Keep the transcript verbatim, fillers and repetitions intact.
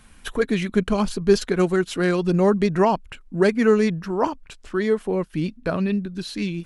As quick as you could toss a biscuit over its rail, the Nordby dropped, regularly dropped three or four feet down into the sea.